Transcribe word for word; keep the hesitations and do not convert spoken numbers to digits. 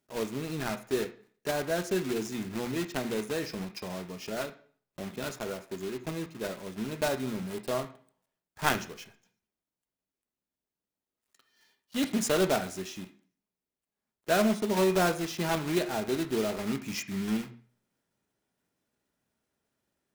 آزمون این هفته در درس ریاضی نمره چند از ده شما چهار باشد، ممکن است هدف گذاری کنید که در آزمون بعدی نمره‌تان پنج باشد. یک مثال ورزشی. در مسابقه‌های ورزشی هم روی اعداد دو رقمی پیش بینی